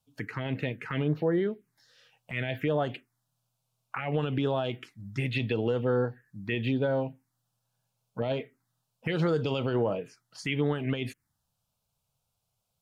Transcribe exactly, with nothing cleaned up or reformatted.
the content coming for you. And I feel like I want to be like, did you deliver? Did you though? Right? Here's where the delivery was. Steven went and made